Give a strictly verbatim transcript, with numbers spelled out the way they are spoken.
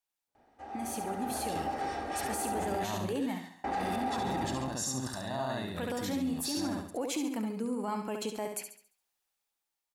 На сегодня все. Спасибо за ваше время. Продолжение темы очень рекомендую вам прочитать